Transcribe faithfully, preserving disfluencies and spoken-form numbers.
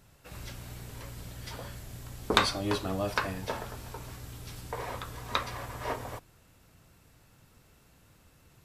Guess I'll use my left hand.